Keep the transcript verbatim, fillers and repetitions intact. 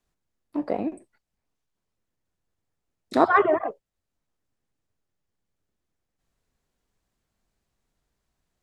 Ok. No, dale, dale.